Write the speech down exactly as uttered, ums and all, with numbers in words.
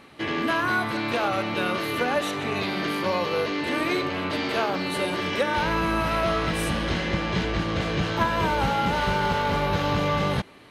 Now the garden of fresh green for the green that comes and goes.